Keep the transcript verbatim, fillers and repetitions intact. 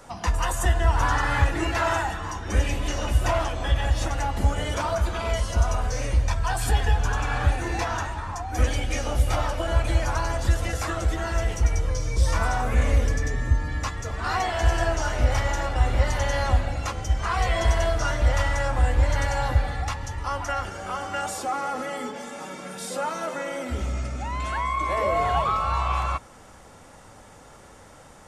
I said no, I do not really give a fuck, man. That truck, I put it on tonight. I said no, I do not really give a fuck. When I get high, I just get silky like, sorry. I am, I am, I am. I am, I am, I am. I'm not, I'm not sorry. Sorry. Hey.